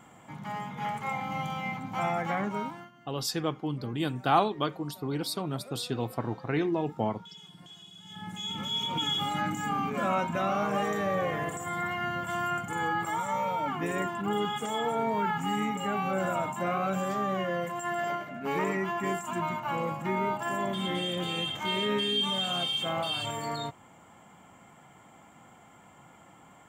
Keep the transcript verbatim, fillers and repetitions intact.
A la seva punta oriental va construir-se una estació del ferrocarril del port.